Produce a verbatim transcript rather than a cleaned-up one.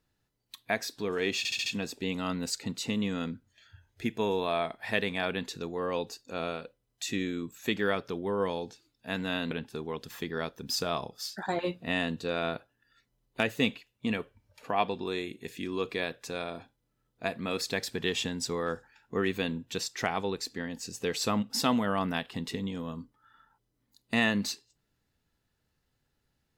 exploration as being on this continuum. People are heading out into the world uh, to figure out the world, and then into the world to figure out themselves. Right. And uh, I think, you know, probably if you look at uh, at most expeditions or or even just travel experiences, they're some somewhere on that continuum. And